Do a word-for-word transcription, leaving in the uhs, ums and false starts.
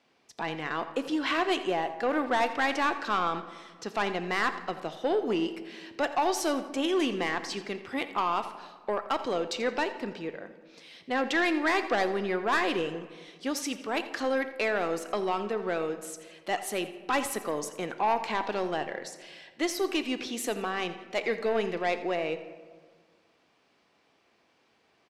by now. If you haven't yet, go to ragbri dot com to find a map of the whole week, but also daily maps you can print off or upload to your bike computer. Now during RAGBRAI, when you're riding, you'll see bright colored arrows along the roads that say bicycles in all capital letters. This will give you peace of mind that you're going the right way.